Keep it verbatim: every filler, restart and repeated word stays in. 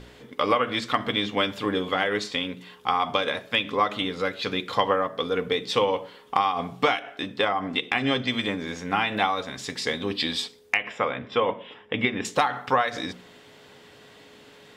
A lot of these companies went through the virus thing, uh, but I think Lockheed has actually covered up a little bit. So, um, but um, the annual dividend is nine dollars and six cents, which is excellent. So again, the stock price is